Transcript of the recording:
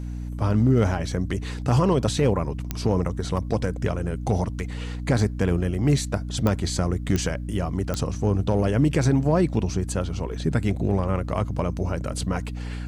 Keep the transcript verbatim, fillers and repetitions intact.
vähän myöhäisempi, tai Hanoita seurannut Suomi Rockin sellainen potentiaalinen kohortti käsittelyyn, eli mistä Smackissa oli kyse ja mitä se olisi voinut olla, ja mikä sen vaikutus itse asiassa oli. Sitäkin kuullaan ainakaan aika paljon puheita, että Smack